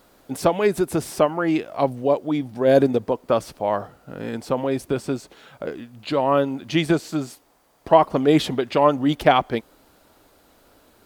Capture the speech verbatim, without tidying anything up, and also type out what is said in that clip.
In some ways, it's a summary of what we've read in the book thus far. In some ways, this is uh, John, Jesus' proclamation, but John recapping.